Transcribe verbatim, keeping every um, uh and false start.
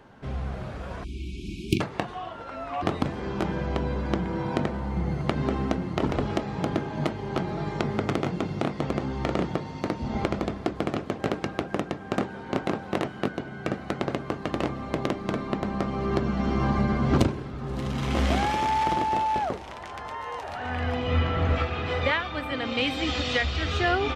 Amazing projector show.